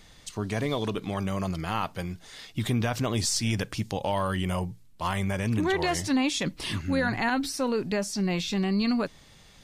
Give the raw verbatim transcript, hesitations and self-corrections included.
We're getting a little bit more known on the map, and you can definitely see that people are, you know, buying that inventory. We're a destination. Mm-hmm. We're an absolute destination. And you know what?